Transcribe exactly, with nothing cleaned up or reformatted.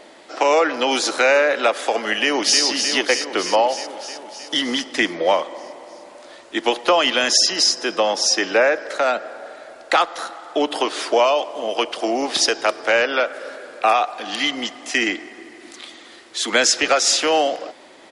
Paul n'oserait la formuler aussi directement « imitez-moi ». Et pourtant, il insiste dans ses lettres, quatre autres fois, on retrouve cet appel à l'imiter. Sous l'inspiration